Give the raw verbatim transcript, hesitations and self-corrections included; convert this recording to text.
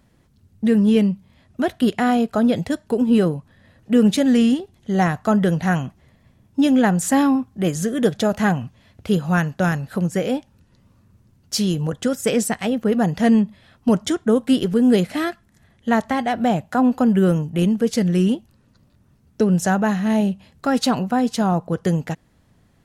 Đương nhiên, bất kỳ ai có nhận thức cũng hiểu, đường chân lý là con đường thẳng, nhưng làm sao để giữ được cho thẳng thì hoàn toàn không dễ. Chỉ một chút dễ dãi với bản thân, một chút đố kỵ với người khác là ta đã bẻ cong con đường đến với chân lý. Tôn giáo ba hai coi trọng vai trò của từng cá